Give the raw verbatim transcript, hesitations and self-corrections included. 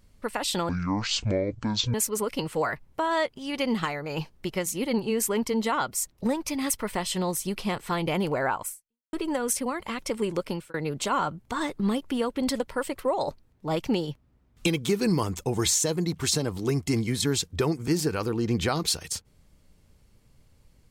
professional your small business was looking for. But you didn't hire me because you didn't use LinkedIn Jobs. LinkedIn has professionals you can't find anywhere else, including those who aren't actively looking for a new job, but might be open to the perfect role, like me. In a given month, over seventy percent of LinkedIn users don't visit other leading job sites.